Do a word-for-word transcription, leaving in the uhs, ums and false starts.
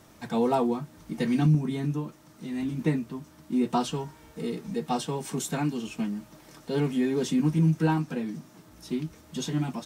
acabó el agua y terminan muriendo en el intento y de paso, eh, de paso frustrando su sueño. Entonces lo que yo digo es, si uno tiene un plan previo, ¿sí? Yo sé que me pasó.